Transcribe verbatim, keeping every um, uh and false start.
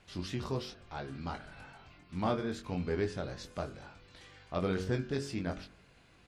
sus hijos al mar, madres con bebés a la espalda, adolescentes sin